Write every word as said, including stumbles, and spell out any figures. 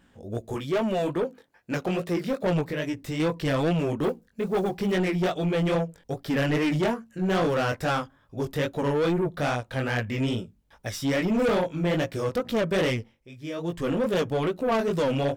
gukuria mundu na kumuteithia kwamukira gitio kia umundu niguo gukinyaniria umenyo, ukiraniriria na urata gutekorwo iruka kana dini. Aciari nio mena kihoto kia mbere gia gutua ni muthemba uriku wa githomo